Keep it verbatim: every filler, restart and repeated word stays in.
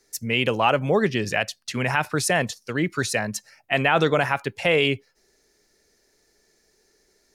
made a lot of mortgages at two and a half percent, three percent, and now they're going to have to pay